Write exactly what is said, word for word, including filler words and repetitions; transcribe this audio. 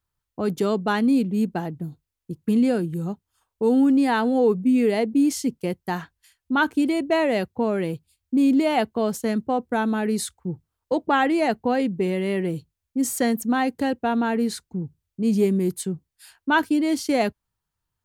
ọjà ọba ní ìlú Ìbàdàn ìpínlẹ̀ Ọ̀yọ́. Òun ni àwọn òbí rẹ̀ bí sí kẹta. Mákindé bẹ̀rẹ̀ ẹ̀kọ́ rẹ̀ ní ilé ẹ̀kọ́ Saint Paul Primary School. Ó parí ẹ̀kọ́ ìbẹ̀rẹ̀ rẹ̀ ní Saint Michael Primary School ní Yemẹtu. Mákindé ṣe ẹ̀kọ́